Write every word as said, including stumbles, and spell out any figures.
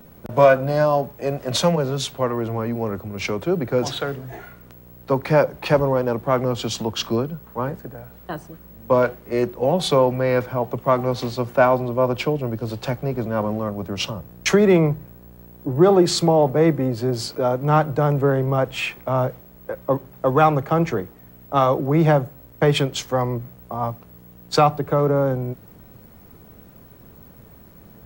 But now, in, in some ways, this is part of the reason why you wanted to come on the show, too, because... Oh, certainly. Though Ke Kevin, right now, the prognosis looks good, right? Yes, it does. Yes. But it also may have helped the prognosis of thousands of other children because the technique has now been learned with your son. Treating really small babies is uh, not done very much uh, around the country. Uh, we have patients from uh, South Dakota and